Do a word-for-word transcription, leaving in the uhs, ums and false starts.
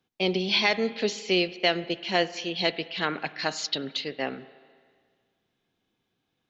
and he hadn't perceived them because he had become accustomed to them.